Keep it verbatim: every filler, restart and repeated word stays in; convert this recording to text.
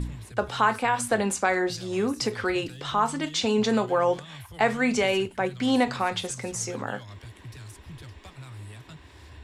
the podcast that inspires you to create positive change in the world every day by being a conscious consumer.